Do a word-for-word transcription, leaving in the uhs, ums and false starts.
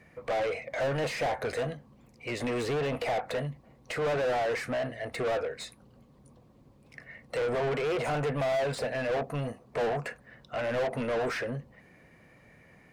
by Ernest Shackleton, his New Zealand captain, two other Irishmen, and two others. They rowed eight hundred miles in an open boat on an open ocean